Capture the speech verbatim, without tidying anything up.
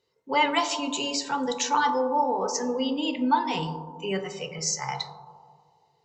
"We're refugees from the tribal wars and we need money," the other figure said.